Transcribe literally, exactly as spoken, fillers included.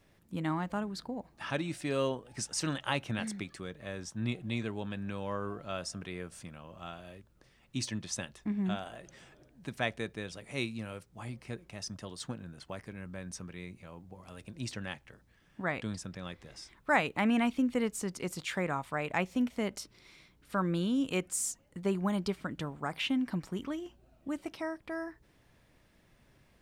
you know, I thought it was cool. How do you feel, because certainly I cannot speak to it as ne- neither woman nor uh, somebody of, you know, uh, Eastern descent. Mm-hmm. Uh, the fact that there's like, hey, you know, if, why are you casting Tilda Swinton in this? Why couldn't it have been somebody, you know, more like an Eastern actor right. doing something like this? Right. I mean, I think that it's a, it's a trade-off, right? I think that for me, it's they went a different direction completely with the character.